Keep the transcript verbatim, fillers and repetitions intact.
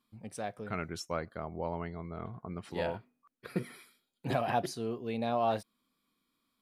exactly. Kind of just like um, wallowing on the on the floor. Yeah. No, absolutely. Now, uh,